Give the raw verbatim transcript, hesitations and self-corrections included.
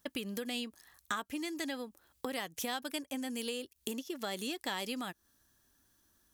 പിന്തുണയും അഭിനന്ദനവും ഒരു അധ്യാപകൻ എന്ന നിലയിൽ എനിക്ക് വലിയ കാര്യമാണ്.